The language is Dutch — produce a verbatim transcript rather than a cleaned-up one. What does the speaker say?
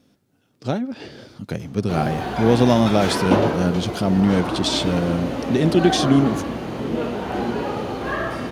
Draaien we? Oké, okay, we draaien. Ik was al aan het luisteren, uh, dus ik ga nu eventjes uh, de introductie doen.